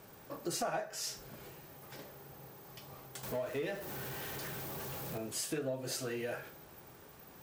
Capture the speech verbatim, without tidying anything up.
up the sacks right here, and still obviously uh,